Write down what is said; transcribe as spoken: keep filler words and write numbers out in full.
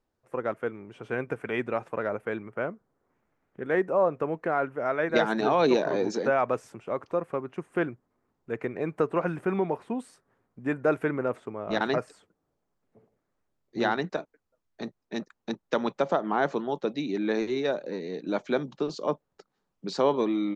تتفرج على الفيلم، مش عشان انت في العيد رايح تتفرج على فيلم، فاهم؟ العيد اه انت ممكن على الف- على العيد عايز يعني ت- اه تخرج يا زي- وبتاع بس مش اكتر، فبتشوف فيلم. لكن انت تروح للفيلم مخصوص، دي ده الفيلم نفسه ما مش يعني انت حاسه. قول. يعني انت انت انت, انت متفق معايا في النقطة دي اللي هي آه، الافلام بتسقط بسبب